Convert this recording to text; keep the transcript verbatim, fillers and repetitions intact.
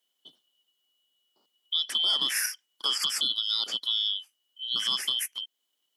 To me, this, this just seemed to irritate me.